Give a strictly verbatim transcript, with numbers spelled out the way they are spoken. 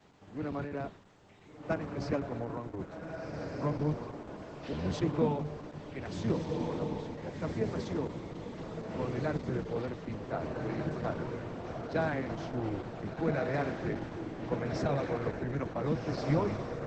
de una manera tan especial como Ron Wood. Ron Wood, un músico que nació con la música, también nació con el arte de poder pintar, de dibujar. Ya en su escuela de arte comenzaba con los primeros palotes y hoy